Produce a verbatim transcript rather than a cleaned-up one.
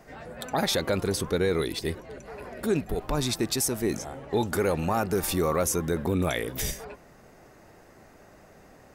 Așa ca între supereroi, știi? Când popajiște, ce să vezi? O grămadă fioroasă de gunoaie.